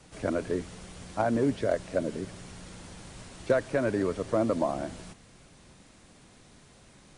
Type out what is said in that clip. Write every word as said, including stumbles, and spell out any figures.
Kennedy. I knew Jack Kennedy. Jack Kennedy was a friend of mine.